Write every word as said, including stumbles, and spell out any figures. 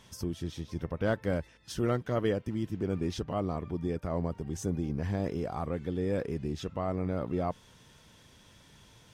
සුවිශේෂී චිත්‍රපටයක්. ශ්‍රී ලංකාවේ ඇතිවී තිබෙන දේශපාලන අර්බුදය තවමත් විසඳී නැහැ. ඒ අරගලය ඒ දේශපාලන ව්‍යාප